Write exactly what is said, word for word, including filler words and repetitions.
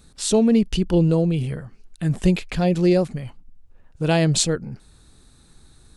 So many people know me here and think kindly of me that I am certain